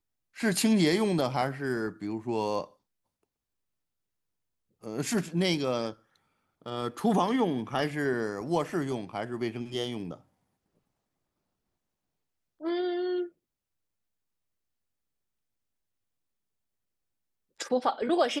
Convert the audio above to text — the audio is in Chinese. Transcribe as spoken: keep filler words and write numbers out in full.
是清洁用的还是比如说呃是那个呃厨房用还是卧室用还是卫生间用的？嗯，厨房如果是